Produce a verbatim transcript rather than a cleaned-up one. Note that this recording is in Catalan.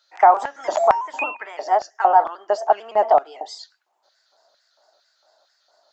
a causa d'unes quantes sorpreses a les rondes eliminatòries.